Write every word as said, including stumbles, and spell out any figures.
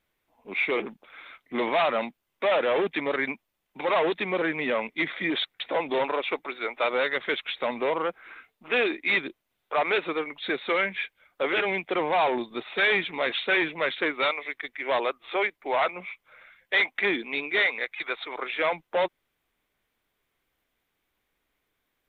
o senhor levaram para a última, para a última reunião e fiz questão de honra, o senhor Presidente da Adega fez questão de honra de ir para a mesa das negociações, haver um intervalo de seis, mais seis, mais seis anos, o que equivale a dezoito anos, em que ninguém aqui da sua região pode